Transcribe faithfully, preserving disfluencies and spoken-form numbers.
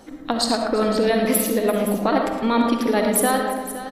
Așa că în doi ani de zile l-am ocupat, m-am titularizat